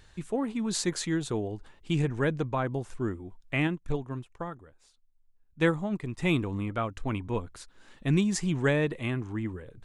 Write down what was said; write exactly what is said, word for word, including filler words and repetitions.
Before he was six years old, he had read the Bible through and Pilgrim's Progress. Their home contained only about twenty books, and these he read and reread.